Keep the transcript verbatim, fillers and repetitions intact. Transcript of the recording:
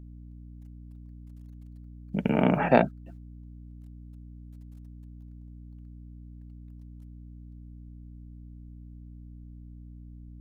উম হ্যাঁ।